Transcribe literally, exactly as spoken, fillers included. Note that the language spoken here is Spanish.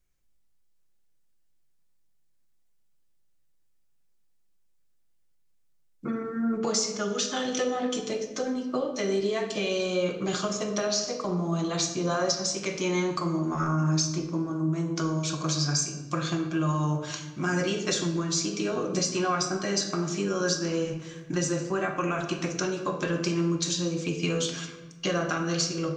Mm, Pues si te gusta el tema arquitectónico, te diría que mejor centrarse como en las ciudades así que tienen como más tipo monumentos o cosas así. Por ejemplo, Madrid es un buen sitio, destino bastante desconocido desde, desde fuera por lo arquitectónico, pero tiene muchos edificios que datan del siglo